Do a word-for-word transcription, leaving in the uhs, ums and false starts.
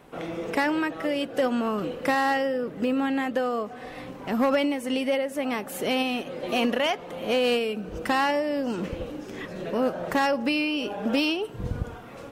Jóvenes líderes en, eh, en red, eh,